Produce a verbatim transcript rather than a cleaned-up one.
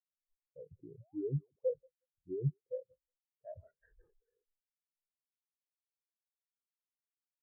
Thank you. You, you,